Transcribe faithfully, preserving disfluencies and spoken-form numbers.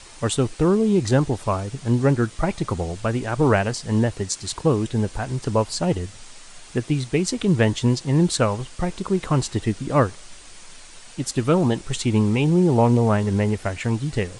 are so thoroughly exemplified and rendered practicable by the apparatus and methods disclosed in the patent above cited, that these basic inventions in themselves practically constitute the art, its development proceeding mainly along the line of manufacturing details.